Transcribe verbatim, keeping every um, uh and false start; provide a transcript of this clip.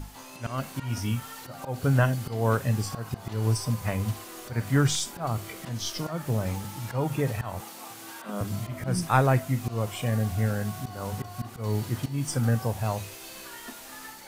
not easy to open that door and to start to deal with some pain. But if you're stuck and struggling, go get help. Um, because I, like you, grew up, Shannon, hearing, you know, if you go, if you need some mental health